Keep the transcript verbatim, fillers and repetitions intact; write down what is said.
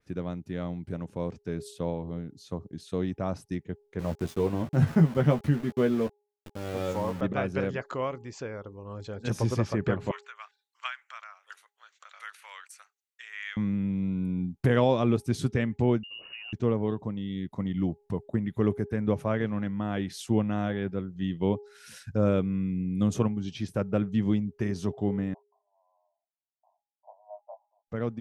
davanti a un pianoforte e so, so, so i tasti che, che note sono, però più di quello eh, for- di base... per gli accordi servono, cioè c'è eh, proprio sì, da sì, fare sì, pianoforte va, va a imparare, va a imparare per forza. E, um, però allo stesso tempo io lavoro con i, con i loop, quindi quello che tendo a fare non è mai suonare dal vivo, um, non sono musicista dal vivo inteso come... però di